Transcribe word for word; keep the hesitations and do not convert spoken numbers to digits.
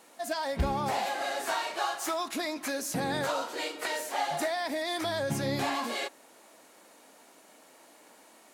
Sei Gott, Ehre sei Gott, so klingt es, Herr, so klingt es, Herr, der Himmel singt.